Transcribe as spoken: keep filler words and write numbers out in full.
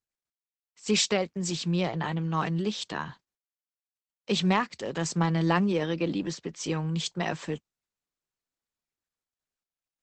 Sie stellten sich mir in einem neuen Licht dar. Ich merkte, dass meine langjährige Liebesbeziehung nicht mehr erfüllt